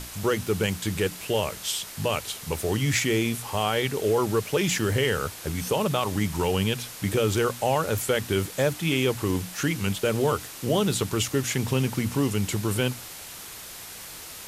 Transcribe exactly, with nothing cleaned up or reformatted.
Break the bank to get plugs. But before you shave, hide, or replace your hair, have you thought about regrowing it? Because there are effective F D A-approved treatments that work. One is a prescription clinically proven to prevent